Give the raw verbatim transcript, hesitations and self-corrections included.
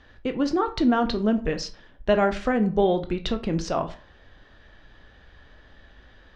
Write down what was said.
It was not to Mount Olympus that our friend bold betook himself.